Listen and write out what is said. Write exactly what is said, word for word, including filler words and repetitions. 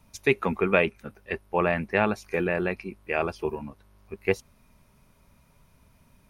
Astvik on küll väitnud, et pole end eales kellelegi peale surunud, kuid kes